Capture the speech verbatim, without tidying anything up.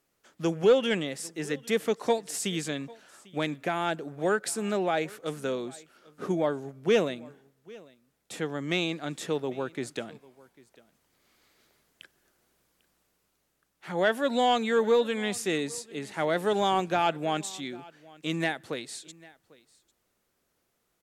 The wilderness is a difficult season when God works in the life of those who are willing to remain until the work is done. However long your wilderness is, is however long God wants you in that place.